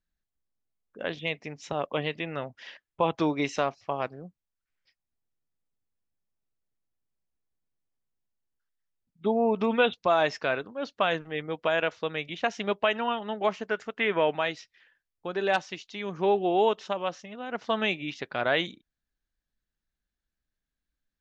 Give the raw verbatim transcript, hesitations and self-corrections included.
Argentino, sa- argentino não. Português safado, viu? Do, do meus pais, cara. Do meus pais mesmo. Meu pai era flamenguista. Assim, meu pai não, não gosta tanto de futebol, mas quando ele assistia um jogo ou outro, sabe assim, ele era flamenguista, cara. Aí,